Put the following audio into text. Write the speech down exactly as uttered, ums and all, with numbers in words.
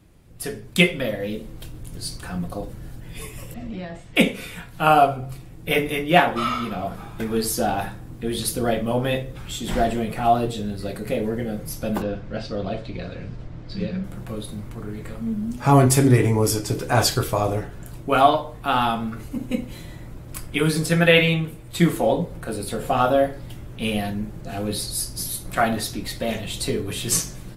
to get married. It was comical. Yes. um, and, and yeah, we, you know, it was uh, it was just the right moment. She was graduating college, and it was like, okay, we're gonna spend the rest of our life together. And so yeah, mm-hmm. proposed in Puerto Rico. Mm-hmm. How intimidating was it to ask her father? Well, um, it was intimidating twofold because it's her father, and I was s- trying to speak Spanish too, which is